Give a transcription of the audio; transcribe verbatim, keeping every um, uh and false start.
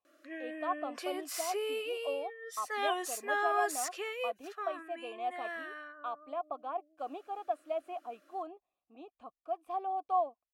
एका कंपनीच्या सीईओ आपल्या कर्मचाऱ्यांना अधिक पैसे देण्यासाठी आपला पगार कमी करत असल्याचे ऐकून मी थक्कच झालो होतो.